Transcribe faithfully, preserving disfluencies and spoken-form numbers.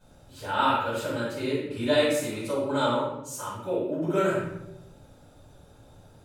ह्या आकर्शणाचेर गिरायक सेवेचो उणाव सामको उबगण हाडटा.